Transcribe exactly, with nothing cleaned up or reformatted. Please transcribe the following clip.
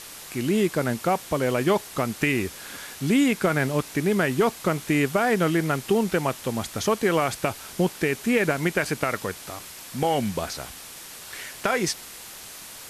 Liikanen kappaleella Jokkantii. Liikanen otti nimen Jokkantii Väinölinnan tuntemattomasta sotilaasta, mutta ei tiedä mitä se tarkoittaa. Mombasa. Tais